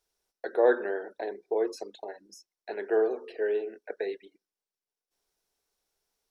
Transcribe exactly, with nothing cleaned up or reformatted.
A gardener I employed sometimes, and a girl carrying a baby.